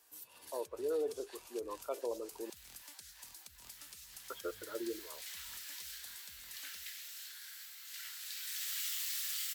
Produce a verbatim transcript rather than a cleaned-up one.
Oh, periodo d'execució, no? Calcola mancomunada. Això serà bianual.